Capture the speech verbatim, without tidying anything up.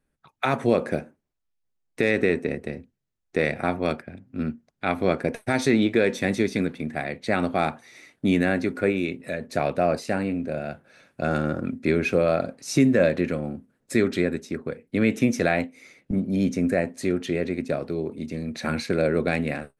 阿普尔克，对对对对对，阿普尔克，嗯，阿普尔克，它是一个全球性的平台。这样的话，你呢就可以呃找到相应的，嗯、比如说新的这种自由职业的机会。因为听起来你你已经在自由职业这个角度已经尝试了若干年